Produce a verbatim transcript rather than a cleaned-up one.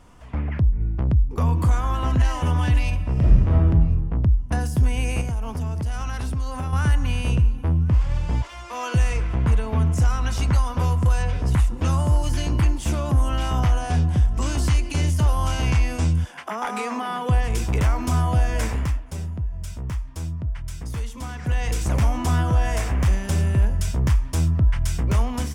Go cry while I'm down on my knee. That's me. I don't talk down, I just move how I need. Oh, late, hit her one time, now she going both ways. She knows in control, all that bullshit gets on you. I get my way, get out my way. Switch my place, I'm on my way.